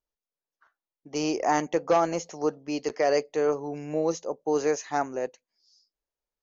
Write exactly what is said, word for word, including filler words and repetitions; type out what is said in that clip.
The antagonist would be the character who most opposes Hamlet.